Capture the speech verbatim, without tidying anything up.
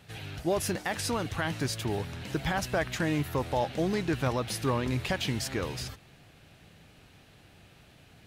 While it's an excellent practice tool, the Passback Training Football only develops throwing and catching skills.